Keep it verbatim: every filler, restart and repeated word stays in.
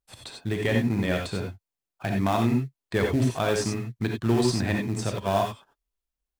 Legenden nährte. Ein Mann, der Hufeisen mit bloßen Händen zerbrach